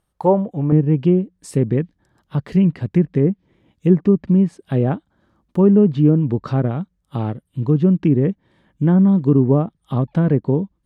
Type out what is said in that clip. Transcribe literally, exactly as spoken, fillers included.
ᱠᱚᱢ ᱩᱢᱮᱨ ᱨᱮᱜᱮ ᱥᱮᱵᱮᱫ ᱟᱹᱠᱷᱨᱤᱧ ᱠᱷᱟᱹᱛᱤᱨᱛᱮ ᱤᱞᱛᱩᱛᱢᱤᱥ ᱟᱭᱟᱜ ᱯᱳᱭᱞᱳ ᱡᱤᱭᱚᱱ ᱵᱩᱠᱷᱟᱨᱟ ᱟᱨ ᱜᱚᱡᱚᱱᱛᱤ ᱨᱮ ᱱᱟᱱᱟ ᱜᱩᱨᱩᱣᱟᱜ ᱟᱣᱛᱟ ᱨᱮᱠᱚ